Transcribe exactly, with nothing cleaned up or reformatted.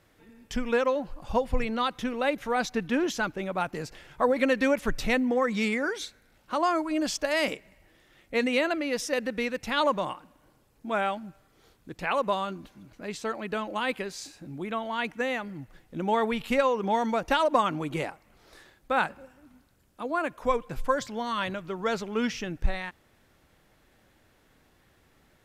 too little, hopefully not too late for us to do something about this. Are we going to do it for ten more years? How long are we going to stay? And the enemy is said to be the Taliban. Well, the Taliban, they certainly don't like us, and we don't like them. And the more we kill, the more Taliban we get. But I want to quote the first line of the resolution passed